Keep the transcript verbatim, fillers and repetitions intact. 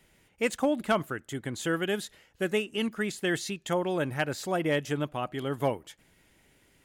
It's cold comfort to conservatives that they increased their seat total and had a slight edge in the popular vote.